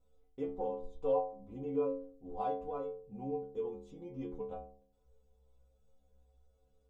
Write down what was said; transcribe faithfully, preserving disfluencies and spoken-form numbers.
এরপর stock, vinegar, white wine, নুন এবং চিনি দিয়ে ফোটান।